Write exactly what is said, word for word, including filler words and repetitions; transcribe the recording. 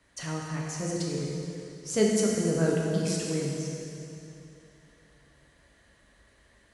Talfax hesitated, said something about east winds.